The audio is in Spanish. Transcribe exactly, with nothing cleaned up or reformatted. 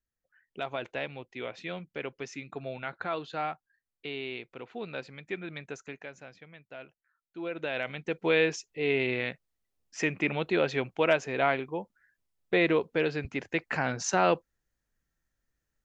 la falta de motivación, pero pues sin como una causa eh, profunda, ¿sí me entiendes? Mientras que el cansancio mental, tú verdaderamente puedes eh, sentir motivación por hacer algo, pero, pero sentirte cansado